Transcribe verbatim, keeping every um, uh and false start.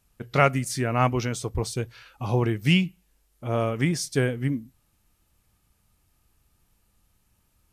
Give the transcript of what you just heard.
tradícia, náboženstvo proste a hovorí, vy, uh, vy ste, vy,